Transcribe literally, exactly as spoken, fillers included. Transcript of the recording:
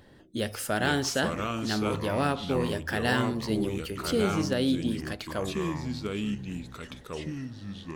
ya Kifaransa na mojawapo ya kalamu zenye uchochezi zaidi katika ulimwengu.